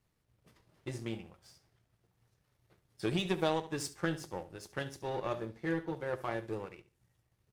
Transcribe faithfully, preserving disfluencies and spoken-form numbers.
is meaningless. So he developed this principle, this principle of empirical verifiability.